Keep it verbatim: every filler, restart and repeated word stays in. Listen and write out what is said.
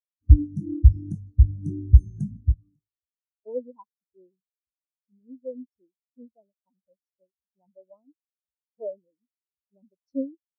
All you have to do to move into two developmental states. Number one, forming. Number two,